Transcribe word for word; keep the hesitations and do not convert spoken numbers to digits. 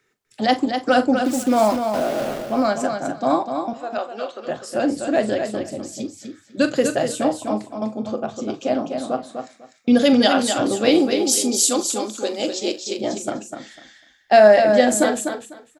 l'accomplissement euh, pendant un certain temps en faveur d'une autre personne, sous la direction de celle-ci, de prestations en, en contrepartie desquelles on reçoit une rémunération. Donc, vous voyez, une définition, si on le connaît, qui est, qui est bien simple. Euh, bien simple.